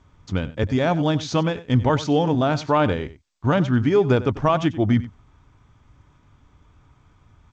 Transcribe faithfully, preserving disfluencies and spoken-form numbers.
At the Avalanche Summit in Barcelona last Friday, Grimes revealed that the project will be